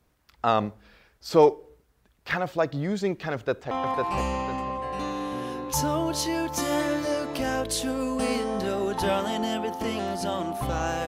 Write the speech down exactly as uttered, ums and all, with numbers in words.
Um, so, kind of like using kind of the tech of the tech. Don't you dare look out your window, darling, everything's on fire.